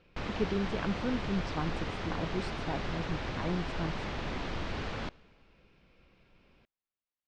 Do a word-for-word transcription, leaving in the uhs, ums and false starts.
für den sie am fünfundzwanzigsten August zweitausenddreiundzwanzig